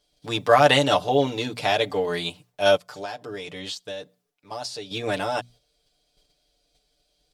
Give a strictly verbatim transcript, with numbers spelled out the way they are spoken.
we brought in a whole new category of collaborators that, Masa, you and I